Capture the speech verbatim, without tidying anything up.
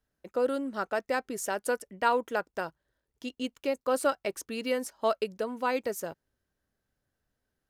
करून म्हाका त्या पिसाचोच डावट लागता की इतकें कसो एक्सपिरियंस हो एकदम वायट आसा.